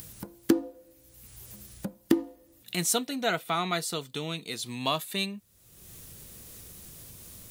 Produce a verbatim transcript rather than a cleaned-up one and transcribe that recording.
And something that I found myself doing is muffing